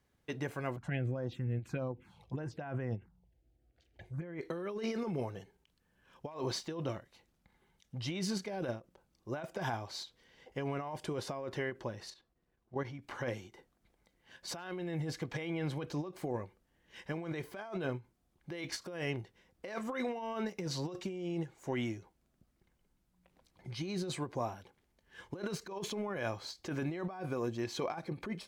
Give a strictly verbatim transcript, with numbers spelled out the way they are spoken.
bit different of a translation. And so let's dive in. Very early in the morning, while it was still dark, Jesus got up, left the house, and went off to a solitary place where he prayed. Simon and his companions went to look for him. And when they found him, they exclaimed, "Everyone is looking for you." Jesus replied, "Let us go somewhere else to the nearby villages so I can preach